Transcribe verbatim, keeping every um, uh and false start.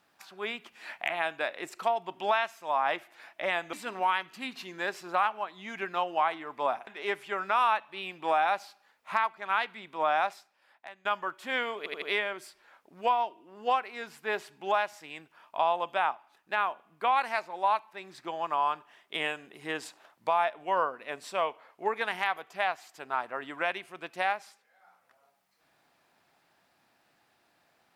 week, and uh, it's called The Blessed Life. And the reason why I'm teaching this is I want you to know why you're blessed. If you're not being blessed, how can I be blessed? And number two is, well, what is this blessing all about? Now, God has a lot of things going on in His Word, and so we're going to have a test tonight. Are you ready for the test?